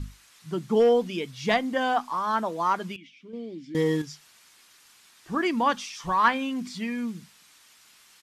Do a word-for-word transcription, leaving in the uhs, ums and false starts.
the goal, the agenda on a lot of these trolls is pretty much trying to